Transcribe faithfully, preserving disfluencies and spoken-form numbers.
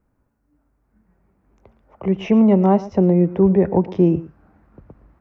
включи мне настя на ютубе окей